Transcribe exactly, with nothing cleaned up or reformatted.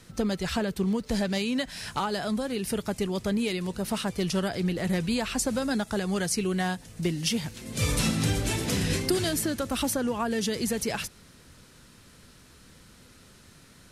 تمت إحالة المتهمين على أنظار الفرقة الوطنية لمكافحة الجرائم الإرهابية حسب ما نقل مراسلنا بالجهة. تونس تتحصل على جائزة أحسن